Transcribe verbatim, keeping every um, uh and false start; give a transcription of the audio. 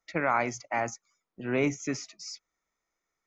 characterized as racist.